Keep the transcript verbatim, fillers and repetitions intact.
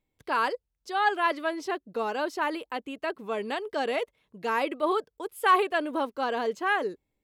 काल चोल राजवंशक गौरवशाली अतीतक वर्णन करैत गाइड बहुत उत्साहित अनुभव क रहल छल।